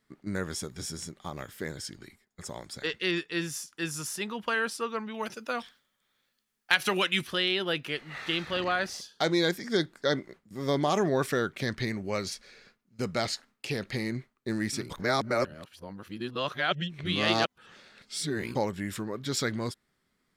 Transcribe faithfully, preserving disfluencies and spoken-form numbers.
nervous that this isn't on our fantasy league. That's all I'm saying. Is is, is the single player still going to be worth it though? After what you play, like gameplay wise? I mean, I think the um, the Modern Warfare campaign was the best campaign in recent. Now, Call of Duty for just like most.